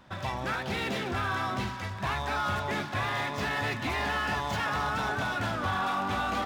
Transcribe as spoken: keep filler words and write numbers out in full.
Not kidding around. Pack up your bags and get out of town.